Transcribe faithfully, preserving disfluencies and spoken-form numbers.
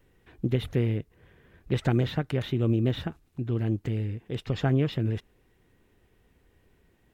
de, este, de esta mesa que ha sido mi mesa durante estos años en el